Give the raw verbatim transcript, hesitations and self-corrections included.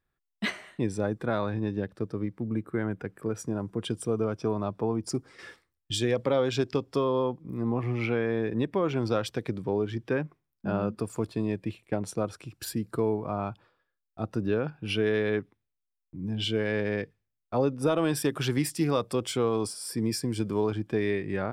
Nie zajtra, ale hneď, ak toto vypublikujeme, tak klesne nám počet sledovateľov na polovicu. Že ja práve, že toto možno, že nepovažujem za až také dôležité, mm. to fotenie tých kancelárskych psíkov a, a teda, že, že ale zároveň si akože vystihla to, čo si myslím, že dôležité je ja,